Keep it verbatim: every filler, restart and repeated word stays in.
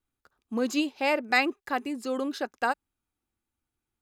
म्हजीं हेर बँक खातीं जोडूंक शकता?